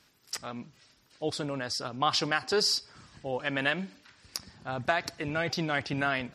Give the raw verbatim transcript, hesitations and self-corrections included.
um, also known as uh, Marshall Mathers, or M and M. Uh, back in nineteen ninety-nine,